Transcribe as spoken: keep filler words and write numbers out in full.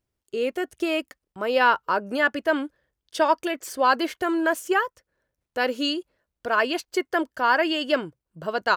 एतत् केक् मया आज्ञापितं चाकलेट् स्वादिष्टं न स्यात् तर्हि प्रायश्चित्तं कारयेयं भवता।